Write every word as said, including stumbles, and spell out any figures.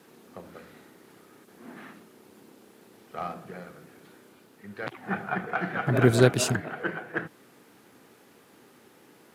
अब्बाई रात ग्यारह बजे इंटर। Обрыв записи.